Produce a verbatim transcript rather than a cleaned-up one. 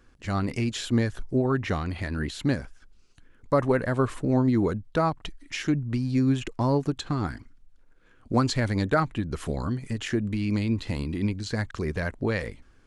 John H. Smith or John Henry Smith. But whatever form you adopt should be used all the time. Once having adopted the form, it should be maintained in exactly that way.